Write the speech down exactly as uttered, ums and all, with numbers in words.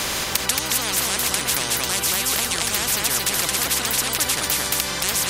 Dual zone climate control lets you and your passenger pick a personal temperature. This